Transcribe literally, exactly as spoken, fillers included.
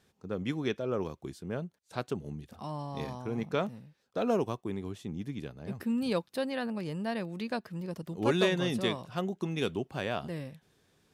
그다음 미국의 달러로 갖고 있으면 사 점 오입니다. 아, 예, 그러니까 네. 달러로 갖고 있는 게 훨씬 이득이잖아요. 금리 역전이라는 건 옛날에 우리가 금리가 더 높았던 원래는 거죠. 원래는 이제 한국 금리가 높아야 네.